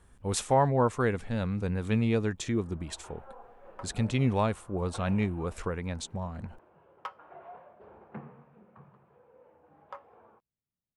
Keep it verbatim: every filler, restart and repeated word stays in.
I was far more afraid of him than of any other two of the beast folk. His continued life was, I knew, a threat against mine.